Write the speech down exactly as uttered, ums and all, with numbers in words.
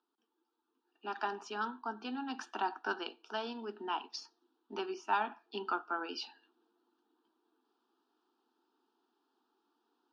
La canción contiene un extracto de "Playing with Knives" de Bizarre Incorporation.